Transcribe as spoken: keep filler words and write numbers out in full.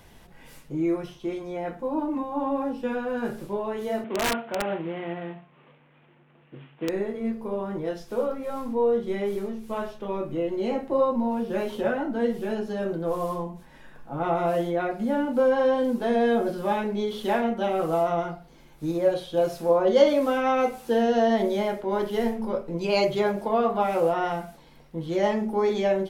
Już ci nie pomoże twoje płakanie. Cztery konie stoją w wozie, już płacz tobie nie pomoże, siadajże ze mną. A jak ja będę z wami siadała, jeszcze swojej matce nie, podzięko- nie dziękowała. Dziękuję